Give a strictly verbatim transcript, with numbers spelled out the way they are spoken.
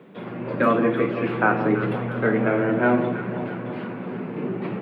Skeleton takes six passes, thirty-seven pounds.